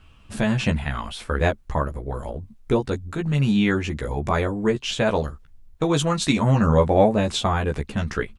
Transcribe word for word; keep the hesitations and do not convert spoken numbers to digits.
fashion house for that part of the world, built a good many years ago by a rich settler, who was once the owner of all that side of the country.